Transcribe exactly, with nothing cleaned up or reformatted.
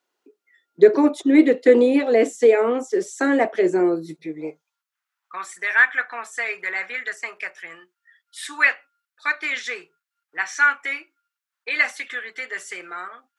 de continuer de tenir les séances sans la présence du public. Considérant que le Conseil de la Ville de Sainte-Catherine souhaite protéger la santé et la sécurité de ses membres,